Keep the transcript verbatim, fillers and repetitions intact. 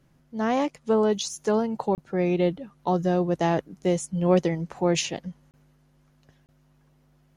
Nyack village still incorporated, although without this northern portion.